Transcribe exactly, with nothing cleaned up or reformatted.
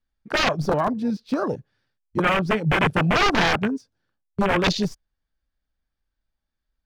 up. So I'm just chilling. You know what I'm saying? But if a move happens, you know, let's just